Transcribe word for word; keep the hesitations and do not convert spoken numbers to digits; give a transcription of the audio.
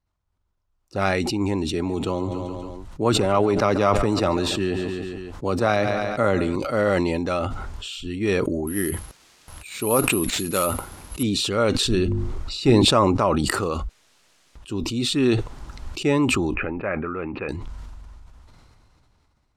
在今天的节目中，我想要为大家分享的是我在二零二二年的十月五日所主持的第十二次线上道理课，主题是天主存在的论证。